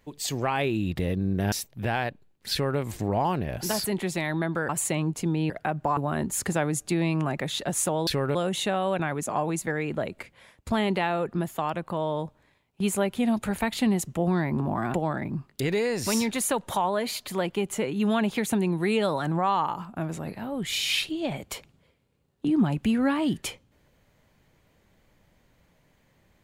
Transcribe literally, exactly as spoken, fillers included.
it's right and uh, that sort of rawness. That's interesting. I remember saying to me a boss once, because I was doing like a, a solo sort of show and I was always very like planned out, methodical. He's like, you know, perfection is boring, Maura. Boring. It is. When you're just so polished, like it's a, you want to hear something real and raw. I was like, oh shit, you might be right.